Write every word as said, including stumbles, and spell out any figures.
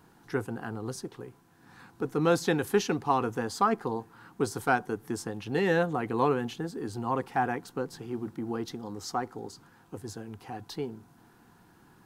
driven analytically. But the most inefficient part of their cycle was the fact that this engineer, like a lot of engineers, is not a C A D expert, so he would be waiting on the cycles of his own C A D team.